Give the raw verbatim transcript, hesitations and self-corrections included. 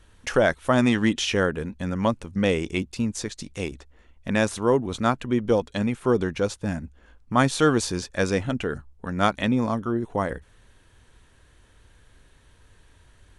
track finally reached Sheridan in the month of May eighteen sixty-eight, and as the road was not to be built any further just then, my services as a hunter were not any longer required.